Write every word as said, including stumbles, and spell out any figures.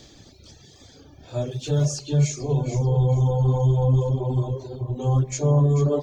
هر کس که شد ناچار